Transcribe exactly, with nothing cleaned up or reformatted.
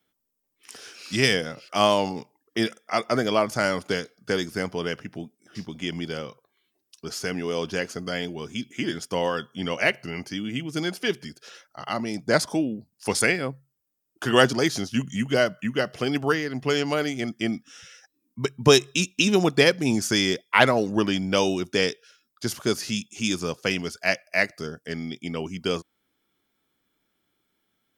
Yeah. Um, it, I, I think a lot of times that that example that people people give me the the Samuel L. Jackson thing. Well, he he didn't start, you know, acting until he was in his fifties. I mean, that's cool for Sam. Congratulations, you you got you got plenty of bread and plenty of money, and and but but e- even with that being said, I don't really know if that just because he he is a famous act- actor and you know he does